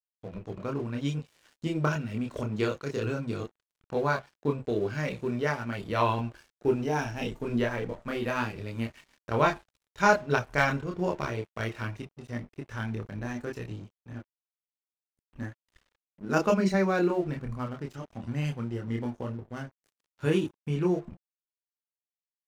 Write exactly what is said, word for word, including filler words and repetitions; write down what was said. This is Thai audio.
ผมผมก็รู้นะยิ่งยิ่งบ้านไหนมีคนเยอะก็จะเรื่องเยอะเพราะว่าคุณปู่ให้คุณย่าไม่ยอมคุณย่าให้คุณยายบอกไม่ได้อะไรเงี้ยแต่ว่าถ้าหลักการทั่วๆไปไปทางทิศทิศทางเดียวกันได้ก็จะดีนะครับนะแล้วก็ไม่ใช่ว่าลูกเนี่ยเป็นความรับผิดชอบของแม่คนเดียวมีบางคนบอกว่าเฮ้ยมีลูก